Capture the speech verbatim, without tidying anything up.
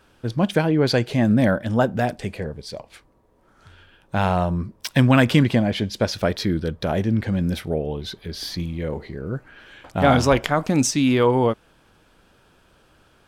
as much value as I can there and let that take care of itself. Um, and when I came to Ken, I should specify too that I didn't come in this role as, as C E O here. Yeah, uh, I was like, how can C E O